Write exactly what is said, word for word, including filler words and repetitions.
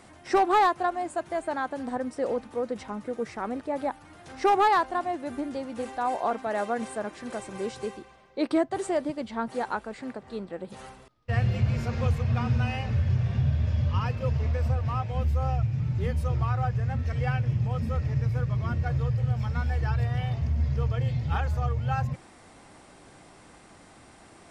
शोभा यात्रा में सत्य सनातन धर्म से ओतप्रोत झांकियों को शामिल किया गया। शोभा यात्रा में विभिन्न देवी देवताओं और पर्यावरण संरक्षण का संदेश देती इकहत्तर से अधिक झांकियां आकर्षण का केंद्र रही। जयंती की सबको शुभकामनाएं। आज जो खेतेश्वर महामहोत्सव एक सौ बारहवां जन्म कल्याण महोत्सव खेतेश्वर भगवान का जोधपुर में मनाने जा रहे हैं, जो बड़ी हर्ष और उल्लास